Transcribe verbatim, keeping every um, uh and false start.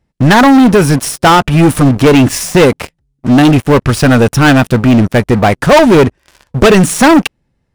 not only does it stop you from getting sick ninety-four percent of the time after being infected by COVID, but in some